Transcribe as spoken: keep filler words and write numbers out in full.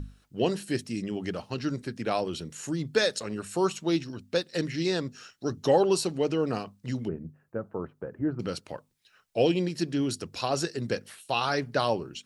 one hundred fifty dollars and you will get one hundred fifty dollars in free bets on your first wager with BetMGM, regardless of whether or not you win that first bet. Here's the best part. All you need to do is deposit and bet five dollars